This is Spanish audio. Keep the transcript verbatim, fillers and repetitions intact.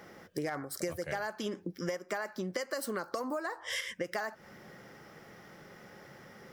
digamos, que es okay. de cada tin- de cada quinteta es una tómbola, de cada